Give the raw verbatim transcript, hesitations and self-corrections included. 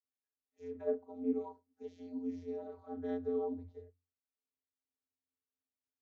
Êdarkomîrov bijî û jiyana xwe ne dewam bike.